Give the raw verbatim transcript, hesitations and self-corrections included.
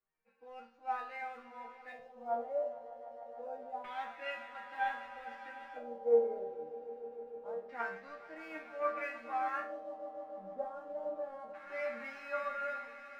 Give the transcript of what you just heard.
Course वाले और mock test वाले तो यहाँ पे पचास परसेंट अच्छा। दूसरी इम्पोर्टेंट बात, जानने में आपसे भी और